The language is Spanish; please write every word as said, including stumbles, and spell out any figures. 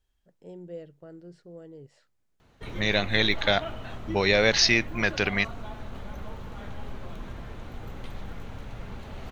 en ver cuando suban eso. Mira, Angélica, voy a ver si me termino